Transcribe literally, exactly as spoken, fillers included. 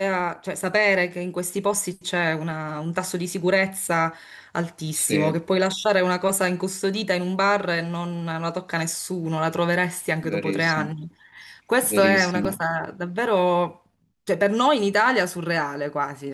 a- cioè, sapere che in questi posti c'è una- un tasso di sicurezza altissimo, che Sì, puoi lasciare una cosa incustodita in un bar e non la tocca nessuno, la troveresti anche dopo tre verissimo, anni. Questo è una verissimo. cosa davvero, cioè, per noi in Italia surreale quasi.